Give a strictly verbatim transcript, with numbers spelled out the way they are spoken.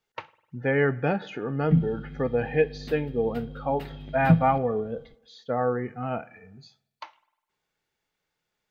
They are best remembered for the hit single and cult favorite "Starry Eyes".